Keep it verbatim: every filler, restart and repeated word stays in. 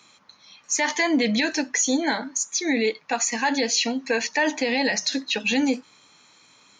Certaines des biotoxines stimulées par ces radiations peuvent altérer la structure génétique.